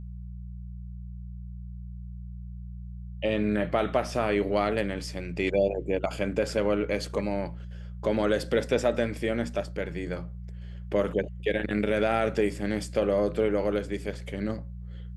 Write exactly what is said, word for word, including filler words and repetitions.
En Nepal pasa igual en el sentido de que la gente se vuelve, es como, como les prestes atención, estás perdido. Porque te quieren enredar, te dicen esto, lo otro, y luego les dices que no.